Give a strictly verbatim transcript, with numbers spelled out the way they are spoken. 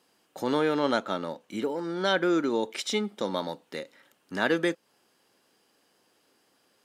この世の中のいろんなルールをきちんと守って、なるべく